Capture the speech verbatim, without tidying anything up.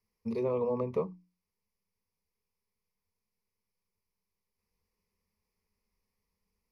Andrés, en algún momento.